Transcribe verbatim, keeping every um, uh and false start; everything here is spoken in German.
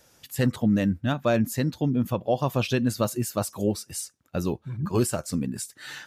Zentrum nennen, ja? Weil ein Zentrum im Verbraucherverständnis was ist, was groß ist. Also mhm. größer zumindest.